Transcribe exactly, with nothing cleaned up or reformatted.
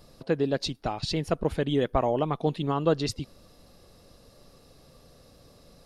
della città, senza proferire parola ma continuando a gesticolare